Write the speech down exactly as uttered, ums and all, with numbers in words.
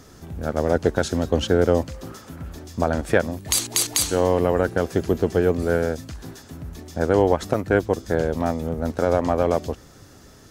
Ya, la verdad que casi me considero valenciano. Yo la verdad que al circuito Peugeot le, le debo bastante porque me han, de entrada me ha dado la,